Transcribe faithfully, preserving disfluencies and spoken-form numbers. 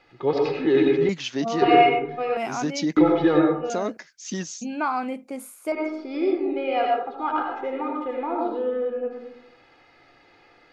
Grosse clinique, je vais dire. Ouais, ouais, Vous on étiez était combien? euh, Cinq? Six? non, on était sept filles, mais euh, franchement, actuellement, actuellement, je ne